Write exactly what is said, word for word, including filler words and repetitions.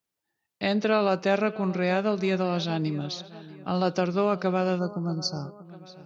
Entra a la terra conreada el dia de les ànimes, en la tardor acabada de començar.